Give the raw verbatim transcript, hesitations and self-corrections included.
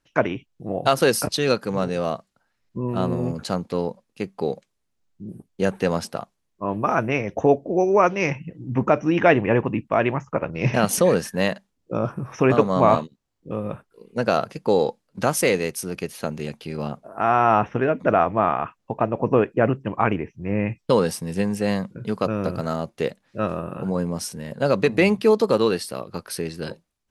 しっかりもあ、そうです。中学までは、う、あうーん、の、ちゃんと結構やってました。あまあね、高校はね、部活以外にもやることいっぱいありますからね。いや、そうですね。うんそれと、まあまあまあ、まうん、なんか結構、惰性で続けてたんで、野球は。ああ、それだったら、まあ、他のことやるってもありですね。そうですね。全然良かったかうん、なってうん、思いますね。なんかべ、うん勉強とかどうでした学生時代？